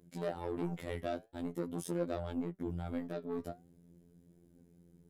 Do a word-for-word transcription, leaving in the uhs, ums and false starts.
आवडीन खेळतात आणि ते दुसऱ्या गावांनी टुर्नामेंटाक वयतात.